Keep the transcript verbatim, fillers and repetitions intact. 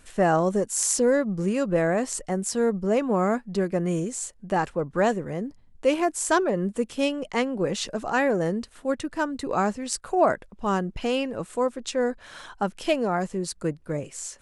fell that Sir Bleoberis and Sir Blamor Durganis, that were brethren, they had summoned the King Anguish of Ireland for to come to Arthur's court upon pain of forfeiture of King Arthur's good grace.